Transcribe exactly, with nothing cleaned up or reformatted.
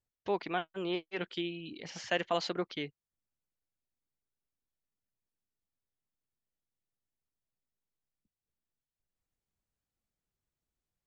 Pô, que maneiro que essa série fala sobre o quê?